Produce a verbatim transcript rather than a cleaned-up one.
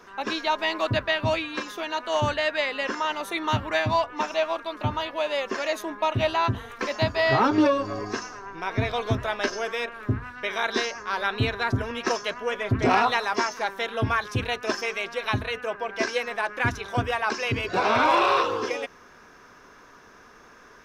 Aquí ya vengo, te pego y suena todo level. Hermano, soy McGregor, McGregor contra Mayweather. Tú eres un parguela que te pego. ¡Cambio! McGregor contra Mayweather. Pegarle a la mierda es lo único que puedes. Pegarle a la base, hacerlo mal si retrocedes. Llega el retro porque viene de atrás y jode a la plebe.